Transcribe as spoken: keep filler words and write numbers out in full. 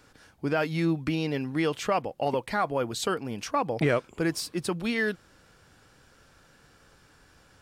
without you being in real trouble. Although Cowboy was certainly in trouble. Yep. But it's it's a weird